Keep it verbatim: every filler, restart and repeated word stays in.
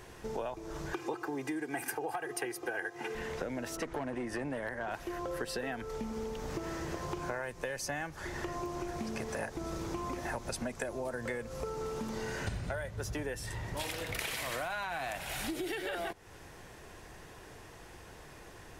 Well, what can we do to make the water taste better? So I'm going to stick one of these in there uh, for Sam. All right there, Sam. Let's get that. Help us make that water good. All right, let's do this. All right.